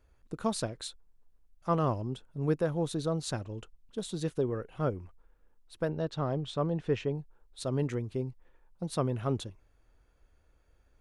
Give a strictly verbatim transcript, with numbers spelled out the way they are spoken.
The Cossacks, unarmed and with their horses unsaddled, just as if they were at home, spent their time some in fishing, some in drinking, and some in hunting.